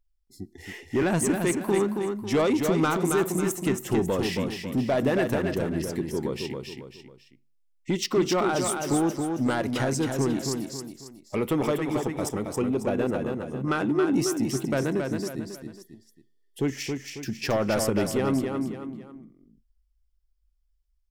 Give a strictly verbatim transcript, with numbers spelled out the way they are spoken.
یه لحظه فکر کن جایی تو مغزت نیست که تو باشی، تو بدنت هم جایی نیست که تو باشی. هیچ کجا از تو مرکز تو نیست. حالا تو میخوای بگی خب پس من کل بدنم، معلومه نیستی، تو که بدنت نیستی. تو تو چهارده سالگی هم